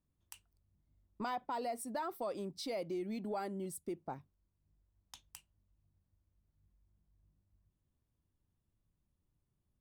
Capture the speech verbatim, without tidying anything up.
my paale siddon for im chair dey read one newspaper.